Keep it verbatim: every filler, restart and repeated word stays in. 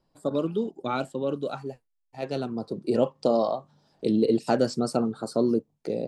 فبرضو وعارفة برضو أحلى حاجة لما تبقي رابطة ال- الحدث مثلا حصل لك